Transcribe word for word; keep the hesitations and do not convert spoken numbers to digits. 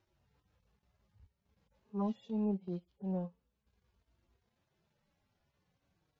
Маша и медведь кино.